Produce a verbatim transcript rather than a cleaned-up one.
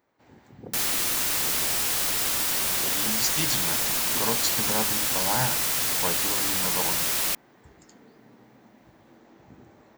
И действительно, гроб Святого Николая хватило ненадолго.